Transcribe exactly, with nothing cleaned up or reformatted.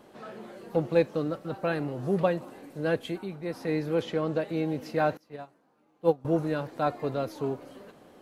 kompletno napravimo bubanj, znači i gdje se izvrši onda i inicijacija tog bubnja, tako da su